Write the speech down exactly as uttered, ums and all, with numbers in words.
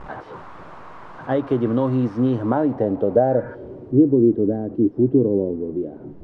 Aj keď mnohí z nich mali tento dar, neboli to nejakí futurológovia.